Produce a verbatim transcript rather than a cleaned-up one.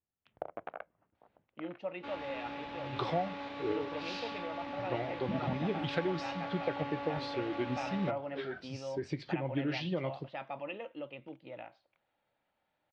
Et un chorrito que aprieto Grand, te lo heu, prometo que me va a pasar la dans dans defecto la Migrandir, il fallait aussi metacasera toute la compétence, heu, de para hacer Nissim, algún heu, qui embutido, s s'exprime para en ponerle biologie, en ancho o entre sea, para ponerle lo que tú quieras.